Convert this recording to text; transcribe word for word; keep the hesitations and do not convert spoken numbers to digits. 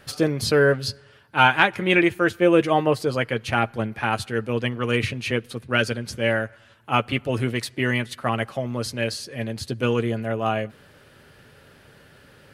Austin serves uh, at Community First Village almost as like a chaplain pastor, building relationships with residents there, uh, people who've experienced chronic homelessness and instability in their lives.